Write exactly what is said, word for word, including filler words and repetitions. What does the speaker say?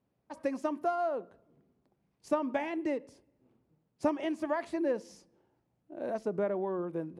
arresting some thug, some bandit, some insurrectionist. Uh, that's a better word than